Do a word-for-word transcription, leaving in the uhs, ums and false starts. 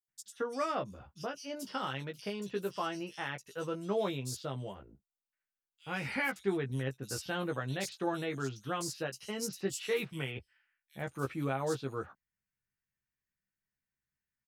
to rub, but in time it came to define the act of annoying someone. I have to admit that the sound of our next-door neighbor's drum set tends to chafe me after a few hours of her